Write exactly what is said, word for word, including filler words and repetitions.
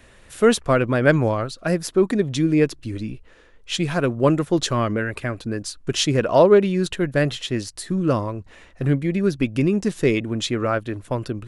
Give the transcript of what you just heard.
First part of my memoirs, I have spoken of Juliet's beauty. She had a wonderful charm in her countenance, but she had already used her advantages too long, and her beauty was beginning to fade when she arrived in Fontainebleau.